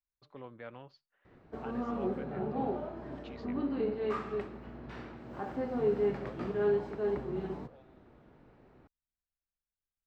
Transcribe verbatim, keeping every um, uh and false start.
los colombianos han estado aprendiendo muchísimo. 그분도 이제 그 밭에서 이제 일하는 시간이 보면